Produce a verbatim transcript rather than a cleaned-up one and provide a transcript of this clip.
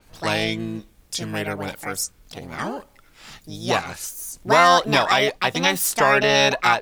playing Tomb Raider when it first came out? Yes. Well, no, I, I think I started at